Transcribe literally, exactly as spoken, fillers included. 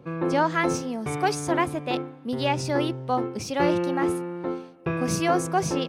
上半身を少し反らせて右足を一歩後ろへ引きます。腰を少し